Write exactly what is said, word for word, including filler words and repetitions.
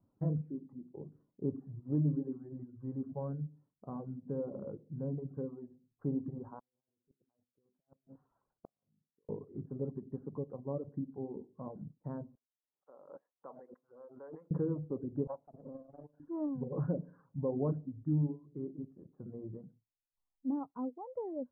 and shoot people. It's really, really, really, really fun. Um, the learning curve is pretty, pretty high. So it's a little bit difficult. A lot of people um, can't uh, stomach the learning curve, so they give up. Hmm. But, but once you do, it, it's, it's amazing. Now, I wonder if